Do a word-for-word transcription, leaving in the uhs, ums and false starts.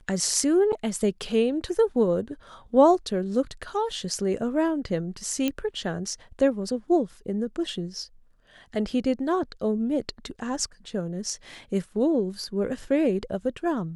As soon as they came to the wood, Walter looked cautiously around him to see perchance there was a wolf in the bushes, and he did not omit to ask Jonas if wolves were afraid of a drum.